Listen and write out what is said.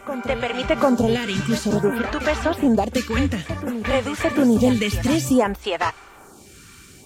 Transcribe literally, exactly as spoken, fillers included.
Te permite controlar e incluso reducir tu peso sin darte cuenta. Reduce tu nivel de estrés y ansiedad.